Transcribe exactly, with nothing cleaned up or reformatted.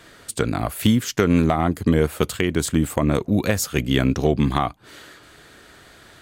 Den a fiif Stënnen lang mir Vertretesli von der U S-Regieren droben ha.